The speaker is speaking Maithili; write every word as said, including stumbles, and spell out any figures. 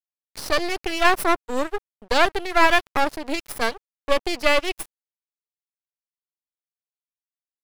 शल्य क्रिया से पूर्व दर्द निवारक औषधिक संग प्रतिजैविक